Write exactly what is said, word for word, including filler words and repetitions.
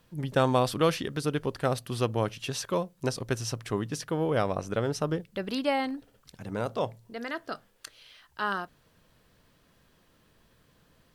Vítám vás u další epizody podcastu Za bohatí Česko. Dnes opět se Sabčou Vítězkovou, já vás zdravím, Sabi. Dobrý den. A jdeme na to. Jdeme na to. A